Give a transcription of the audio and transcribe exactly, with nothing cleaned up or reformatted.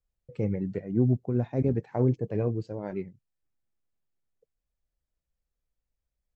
كامل بعيوبه بكل حاجة، بتحاول تتجاوبوا سوا عليها.